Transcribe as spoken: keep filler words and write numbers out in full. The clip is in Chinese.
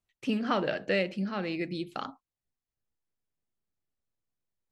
挺好的，对，挺好的一个地方。